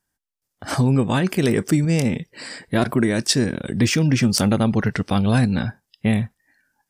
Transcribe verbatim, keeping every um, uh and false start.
அவங்க வாழ்க்கையில் எப்பயுமே யார் கூடயாச்சும் டிஷ்யூம் டிஷ்யூம் சண்டை தான் போட்டுட்ருப்பாங்களா என்ன? ஏன்